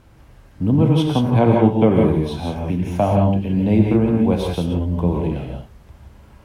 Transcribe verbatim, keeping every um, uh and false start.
Numerous comparable burials have been found in neighboring western Mongolia.